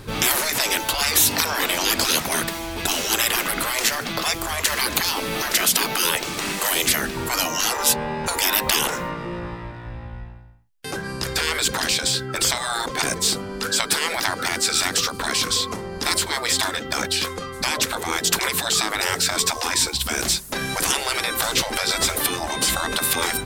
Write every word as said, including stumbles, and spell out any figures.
Everything in place and running like clockwork. Call one eight hundred Grainger, click Grainger dot com, or just stop by. Grainger, for the ones who get it done. Time is precious, and so are our pets. So time with our pets is extra precious. That's why we started Dutch. Dutch provides twenty-four seven access to licensed vets with unlimited virtual visits and follow-ups for up to five